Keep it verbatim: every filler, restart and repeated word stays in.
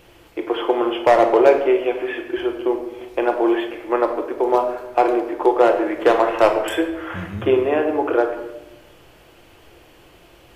υποσχόμενος πάρα πολλά και έχει αφήσει πίσω του ένα πολύ συγκεκριμένο αποτύπωμα αρνητικό κατά τη δικιά μας άποψη. Mm-hmm. Και η Νέα Δημοκρατία